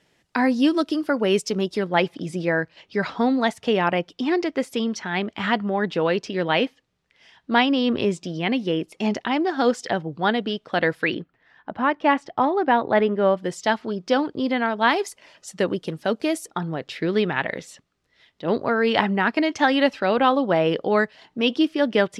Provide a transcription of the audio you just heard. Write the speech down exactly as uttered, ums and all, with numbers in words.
Are you looking for ways to make your life easier, your home less chaotic, and at the same time add more joy to your life? My name is Deanna Yates, and I'm the host of Wanna Be Clutter-Free, a podcast all about letting go of the stuff we don't need in our lives so that we can focus on what truly matters. Don't worry, I'm not going to tell you to throw it all away or make you feel guilty